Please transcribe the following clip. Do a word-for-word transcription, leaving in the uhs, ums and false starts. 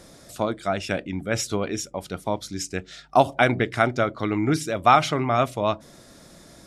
Erfolgreicher Investor ist auf der Forbes-Liste, auch ein bekannter Kolumnist. Er war schon mal vor